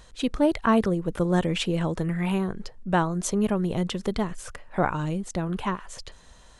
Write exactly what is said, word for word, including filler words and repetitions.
She played idly with the letter she held in her hand, balancing it on the edge of the desk, her eyes downcast.